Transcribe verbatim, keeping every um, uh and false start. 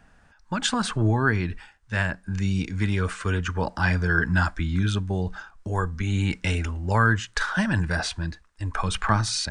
much less worried that the video footage will either not be usable or be a large time investment in post-processing.